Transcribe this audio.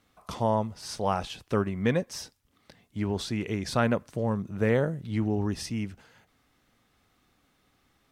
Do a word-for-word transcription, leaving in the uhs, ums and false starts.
com slash 30 minutes. You will see a sign up form there. You will receive